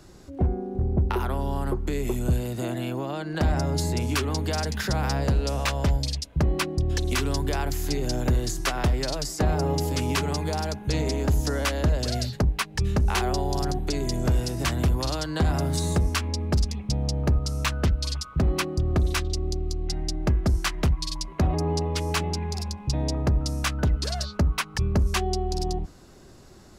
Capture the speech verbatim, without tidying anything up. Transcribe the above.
I don't wanna be with anyone else, and you don't gotta cry alone. You don't gotta feel this by yourself, and you don't gotta be afraid. I don't wanna be with anyone else.